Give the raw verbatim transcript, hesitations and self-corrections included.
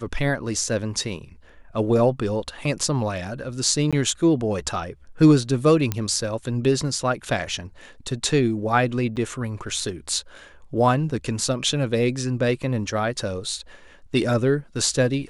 apparently seventeen, a well-built, handsome lad of the senior schoolboy type who was devoting himself in businesslike fashion to two widely differing pursuits, one the consumption of eggs and bacon and dry toast, the other the study